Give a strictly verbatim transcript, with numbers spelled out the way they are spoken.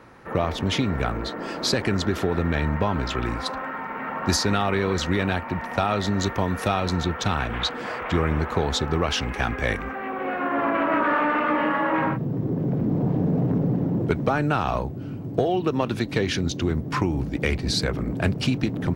aircraft machine guns, seconds before the main bomb is released. This scenario is reenacted thousands upon thousands of times during the course of the Russian campaign. But by now, all the modifications to improve the eighty-seven and keep it completely